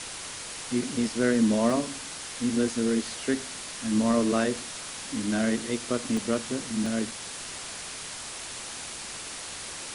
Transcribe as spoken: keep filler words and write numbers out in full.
He, he's very moral. He lives a very strict and moral life. He married Ekpatni Vrata. He married